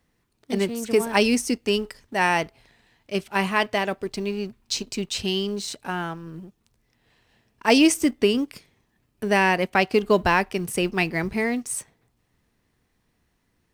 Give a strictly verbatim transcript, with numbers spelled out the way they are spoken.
And, and it's because I used to think that if I had that opportunity to, to change, um, I used to think that if I could go back and save my grandparents,